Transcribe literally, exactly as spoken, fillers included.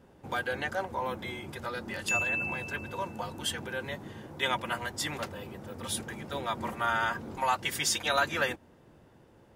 Badannya kan kalau di kita lihat di acaranya My Trip itu kan bagus ya badannya. Dia nggak pernah nge-gym katanya gitu. Terus udah gitu nggak pernah melatih fisiknya lagi lah.